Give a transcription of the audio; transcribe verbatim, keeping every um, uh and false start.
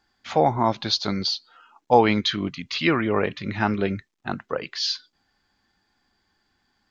for half-distance owing to deteriorating handling and brakes.